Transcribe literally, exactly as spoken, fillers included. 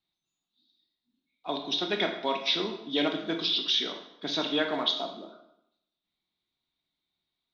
Al costat d'aquest porxo hi ha una petita construcció, que servia com a estable.